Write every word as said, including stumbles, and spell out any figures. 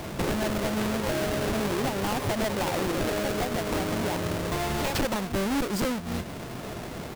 nên mình nghĩ rằng nó sẽ đem lại những cái tốt đẹp cho khán giả. Thưa bằng tướng nội dung